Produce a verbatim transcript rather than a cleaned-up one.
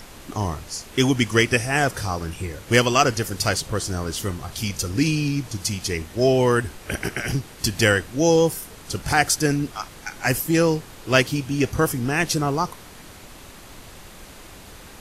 arms. It would be great to have Colin here. We have a lot of different types of personalities, from Aqib Talib to T J Ward to Derek Wolfe to Paxton. I, I feel like he'd be a perfect match in our locker.